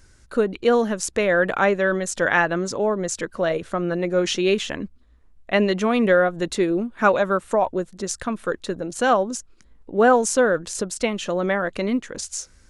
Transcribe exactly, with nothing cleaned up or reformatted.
could ill have spared either Mister Adams or Mister Clay from the negotiation, and the joinder of the two, however fraught with discomfort to themselves, well served substantial American interests.